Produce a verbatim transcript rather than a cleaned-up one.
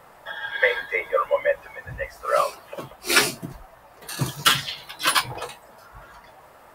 maintain your momentum in the next round.